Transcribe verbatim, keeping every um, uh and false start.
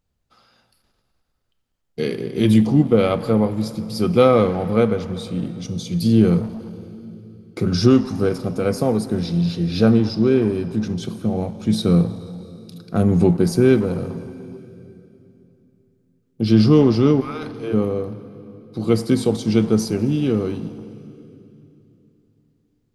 Et, et du coup, bah, après avoir vu cet épisode-là, euh, en vrai, bah, je me suis, je me suis dit euh, que le jeu pouvait être intéressant parce que j'y j'ai jamais joué et vu que je me suis refait en plus euh, un nouveau P C, bah, j'ai joué au jeu, ouais, et euh, pour rester sur le sujet de la série, euh,